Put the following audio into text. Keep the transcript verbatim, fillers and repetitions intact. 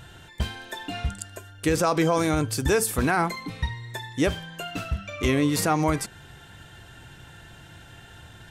Guess I'll be holding on to this for now. Yep. Even you sound more into